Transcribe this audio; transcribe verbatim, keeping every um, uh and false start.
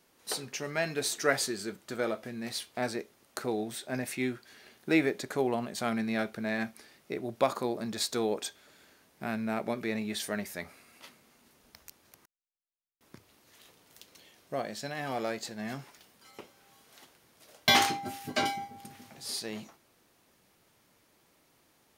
some tremendous stresses of developing this as it cools, and if you leave it to cool on its own in the open air, it will buckle and distort and uh, won't be any use for anything. Right, it's an hour later now. Let's see.